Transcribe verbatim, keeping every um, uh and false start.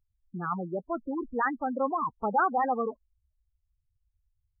நாம எப்போ tour plan பண்றோமோ அப்பதான் வேலை வரும்.